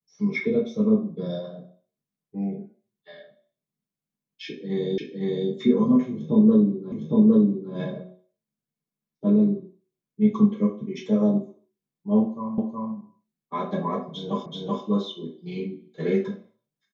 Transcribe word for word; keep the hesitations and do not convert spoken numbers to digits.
بس المشكلة بسبب مم. ش- آه، ش- آه، في اونر خلى ال- خلى ال- خلى المين كونتراكتور يشتغل في موقع موقع عدى ميعاد مستخ- مستخلص واثنين وثلاثة.